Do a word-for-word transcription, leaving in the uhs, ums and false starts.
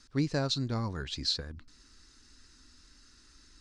Three thousand dollars, he said.